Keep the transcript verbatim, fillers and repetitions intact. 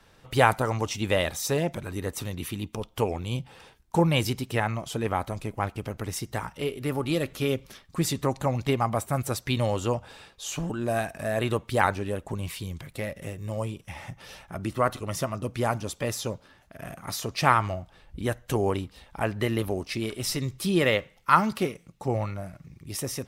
Piatra con voci diverse per la direzione di Filippo Ottoni, con esiti che hanno sollevato anche qualche perplessità, e devo dire che qui si tocca un tema abbastanza spinoso sul eh, ridoppiaggio di alcuni film, perché eh, noi eh, abituati come siamo al doppiaggio spesso eh, associamo gli attori a delle voci, e, e sentire anche con gli stessi